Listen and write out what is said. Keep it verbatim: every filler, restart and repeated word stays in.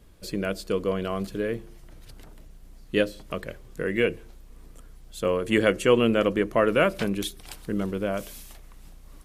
Seen that's still going on today? Yes? Okay, very good. So if you have children that'll be a part of that, then just remember that.